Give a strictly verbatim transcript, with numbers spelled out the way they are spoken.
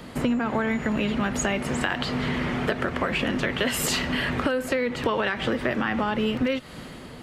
The thing about ordering from Asian websites is that the proportions are just closer to what would actually fit my body.